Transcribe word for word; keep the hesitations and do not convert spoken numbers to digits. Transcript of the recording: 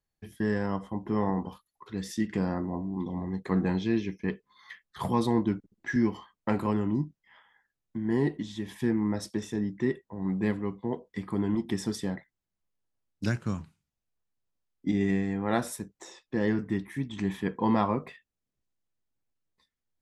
J'ai fait un, un peu un parcours classique euh, dans, dans mon école d'ingé. J'ai fait trois ans de pure agronomie, mais j'ai fait ma spécialité en développement économique et social. D'accord. Et voilà, cette période d'études, je l'ai fait au Maroc.